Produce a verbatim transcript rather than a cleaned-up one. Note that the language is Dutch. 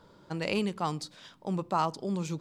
Aan de ene kant om bepaald onderzoek